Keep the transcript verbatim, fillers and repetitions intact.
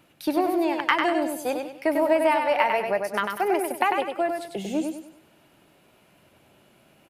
qui vont venir à domicile, que vous réservez avec votre smartphone, mais ce n'est pas des coachs juste